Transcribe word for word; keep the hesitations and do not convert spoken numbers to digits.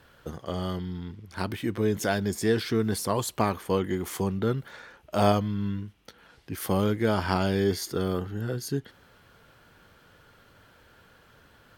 Ähm, habe ich übrigens eine sehr schöne South Park-Folge gefunden. Ähm, die Folge heißt, äh, wie heißt sie?